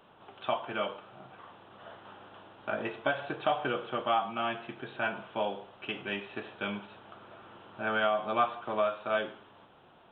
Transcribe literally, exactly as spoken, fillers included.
top it up. Uh, it's best to top it up to about ninety percent full, keep these systems. There we are, the last colour. So